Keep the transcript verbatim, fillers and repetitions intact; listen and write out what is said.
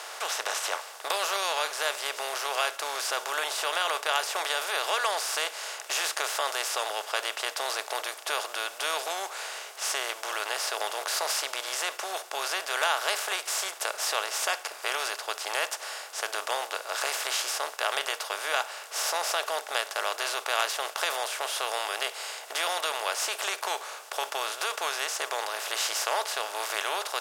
Bonjour Sébastien. Bonjour Xavier, bonjour à tous. À Boulogne-sur-Mer, l'opération Bienvenue est relancée jusque fin décembre auprès des piétons et conducteurs de deux roues. Ces Boulonnais seront donc sensibilisés pour poser de la réflexite sur les sacs, vélos et trottinettes. Cette bande réfléchissante permet d'être vue à cent cinquante mètres. Alors des opérations de prévention seront menées durant deux mois. Cycleco propose de poser ces bandes réfléchissantes sur vos vélos,